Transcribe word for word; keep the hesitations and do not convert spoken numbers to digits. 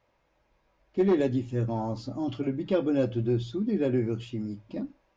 Quelle est la différence entre le bicarbonate de soude et la levure chimique?